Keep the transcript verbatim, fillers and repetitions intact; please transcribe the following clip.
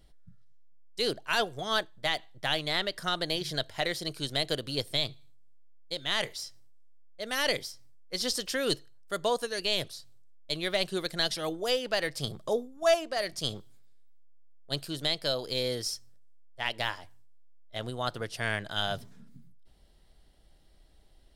Dude, I want that dynamic combination of Pettersson and Kuzmenko to be a thing. It matters. It matters. It's just the truth for both of their games. And your Vancouver Canucks are a way better team, a way better team when Kuzmenko is that guy. And we want the return of